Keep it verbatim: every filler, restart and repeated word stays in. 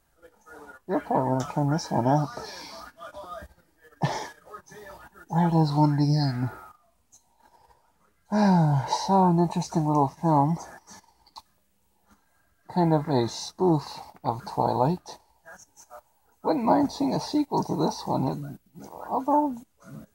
You'll probably turn this one out. Where does one begin? Ah, saw an interesting little film. Kind of a spoof of Twilight. Wouldn't mind seeing a sequel to this one, although